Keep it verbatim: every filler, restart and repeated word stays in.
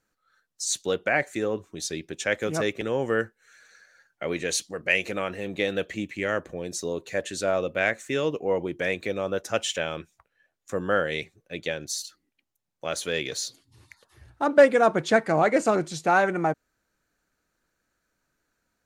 Split backfield. We see Pacheco yep. taking over. Are we just, we're banking on him getting the P P R points, little catches out of the backfield, or are we banking on the touchdown for Murray against Las Vegas? I'm banking on Pacheco. I guess I'll just dive into my